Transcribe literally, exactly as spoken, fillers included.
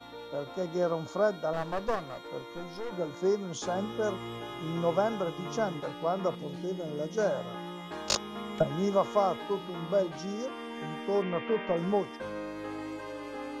perché era un freddo alla Madonna, perché gioca il film sempre in novembre-dicembre, quando partiva la guerra. Veniva a fare tutto un bel giro intorno a tutto il mondo.